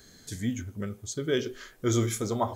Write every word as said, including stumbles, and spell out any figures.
esse vídeo, recomendo que você veja. Eu resolvi fazer uma